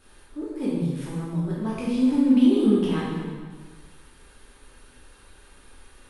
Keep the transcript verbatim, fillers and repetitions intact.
Look at me for a moment like a human being, Captain.